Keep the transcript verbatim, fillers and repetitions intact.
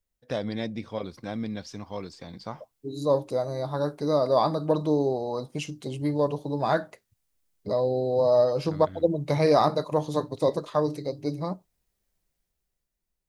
التأمينات دي خالص نأمن نفسنا خالص يعني، صح؟ بالظبط، يعني حاجات كده. لو عندك برضو الفيش والتشبيه برضو خده معاك. لو آه، شوف بقى حاجة تمام. منتهية عندك، رخصك بطاقتك حاول تجددها.